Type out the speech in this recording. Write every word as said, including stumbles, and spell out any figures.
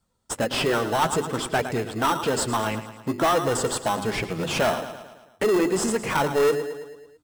that share lots of perspectives, not just mine, regardless of sponsorship of the show. Anyway, this is a category